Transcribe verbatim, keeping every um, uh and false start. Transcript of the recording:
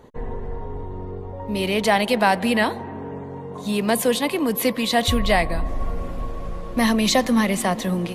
मेरे जाने के बाद भी ना ये मत सोचना कि मुझसे पीछा छूट जाएगा। मैं हमेशा तुम्हारे साथ रहूंगी।